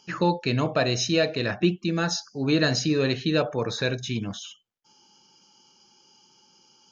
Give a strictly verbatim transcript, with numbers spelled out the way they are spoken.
dijo que no parecía que las víctimas hubieran sido elegidas por ser chinos.